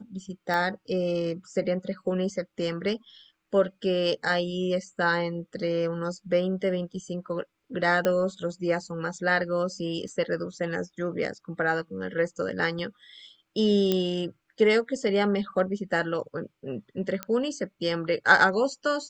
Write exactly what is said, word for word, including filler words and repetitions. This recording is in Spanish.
visitar eh, sería entre junio y septiembre, porque ahí está entre unos veinte veinticinco grados, los días son más largos y se reducen las lluvias comparado con el resto del año. Y creo que sería mejor visitarlo en- en- entre junio y septiembre. A- agosto